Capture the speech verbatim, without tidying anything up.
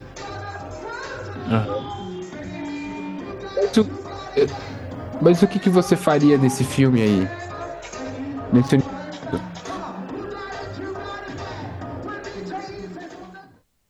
Mas o, eh, mas o que que você faria nesse filme aí? Nesse universo?